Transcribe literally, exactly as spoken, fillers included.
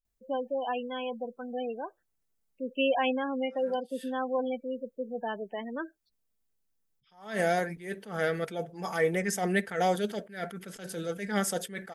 चलते आईना या दर्पण रहेगा, क्योंकि आईना हमें कई बार कुछ ना बोलने पे भी सब कुछ बता देता है ना। हाँ यार, ये तो है। मतलब आईने के सामने खड़ा हो जाओ तो अपने आप ही पता चल जाता है कि हाँ सच में